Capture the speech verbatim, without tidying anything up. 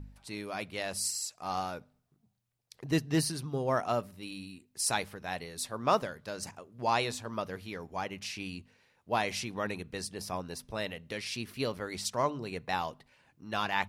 to, I guess, uh, th- this is more of the cipher that is her mother. Does why is her mother here? Why did she? Why is she running a business on this planet? Does she feel very strongly about not